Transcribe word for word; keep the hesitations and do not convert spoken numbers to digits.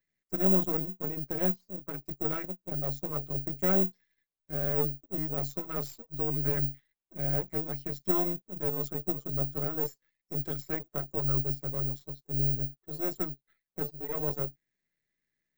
tenemos un, un interés en particular en la zona tropical eh, y las zonas donde eh, la gestión de los recursos naturales intersecta con el desarrollo sostenible. Entonces eso es, digamos, el,